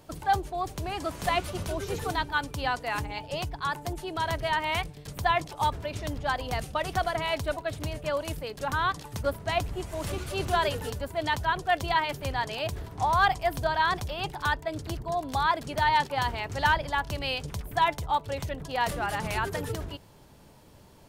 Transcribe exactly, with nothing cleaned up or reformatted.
Rustam post में घुसपैठ की कोशिश को नाकाम किया गया है। एक आतंकी मारा गया है। सर्च ऑपरेशन जारी है। बड़ी खबर है जम्मू कश्मीर के उरी से, जहां घुसपैठ की कोशिश की जा रही थी, जिसे नाकाम कर दिया है सेना ने, और इस दौरान एक आतंकी को मार गिराया गया है। फिलहाल इलाके में सर्च ऑपरेशन किया जा रहा है। आतंकियों की